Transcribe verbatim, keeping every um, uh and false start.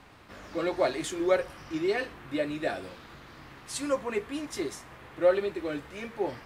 Con lo cual es un lugar ideal de anidado. Si uno pone pinches, probablemente con el tiempo